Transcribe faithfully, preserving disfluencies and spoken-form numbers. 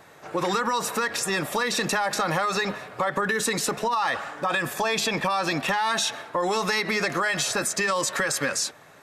Will the Liberals fix the inflation tax on housing by producing supply, not inflation causing cash, or will they be the Grinch that steals Christmas?